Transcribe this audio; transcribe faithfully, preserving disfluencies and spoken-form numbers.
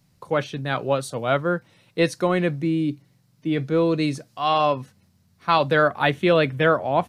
question that whatsoever. It's going to be the abilities of how their, I feel like their offense